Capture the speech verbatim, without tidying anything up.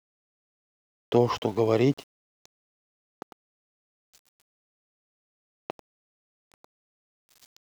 То, что говорить.